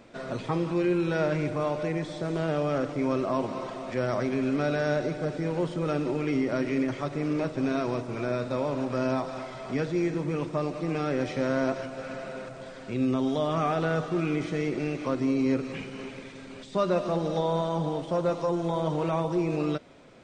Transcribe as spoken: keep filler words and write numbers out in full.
الحمد لله فاطر السماوات والأرض جاعل الملائكة رسلا أولي أجنحة مثنى وثلاث ورباع يزيد في الخلق ما يشاء إن الله على كل شيء قدير. صدق الله صدق الله العظيم.